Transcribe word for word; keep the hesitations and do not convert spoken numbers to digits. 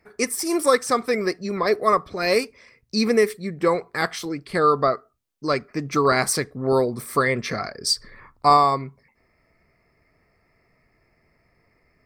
it seems like something that you might want to play, even if you don't actually care about, like, the Jurassic World franchise. Um,